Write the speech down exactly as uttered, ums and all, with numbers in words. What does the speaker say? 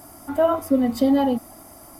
Sulle ceneri